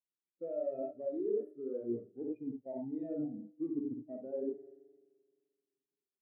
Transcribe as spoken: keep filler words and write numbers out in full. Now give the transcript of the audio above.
что творец, в общем, вполне тоже совпадает